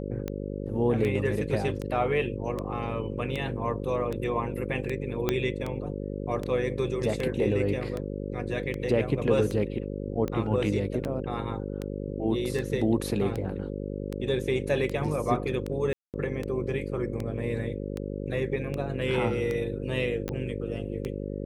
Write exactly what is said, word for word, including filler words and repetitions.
वो ले लो इधर से मेरे तो ख्याल सिर्फ से। टावेल और आ, बनियान, और तो और जो अंडर पैंट रही थी ना वही लेके आऊंगा। और तो और एक दो जोड़ी शर्ट जैकेट ले ये लो लेके एक। आऊंगा। हाँ जैकेट लेके आऊंगा जैकेट ले लो बस। जैकेट, मोटी हाँ मोटी बस जैकेट, और इतना। हाँ हाँ। ये बूट्स इधर से। बूट्स हाँ लेके आना। इधर से इतना लेके आऊंगा, जिससे बाकी तो पूरे कपड़े में तो उधर ही खरीदूंगा, नए नए नए पहनूंगा, नए हाँ नए घूमने को जाएंगे फिर।